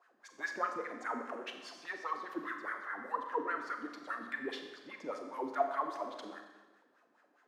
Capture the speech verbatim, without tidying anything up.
This content contains promotions. See associate for details. Awards program subject to terms and conditions. Details at Lowe's dot com slash to learn.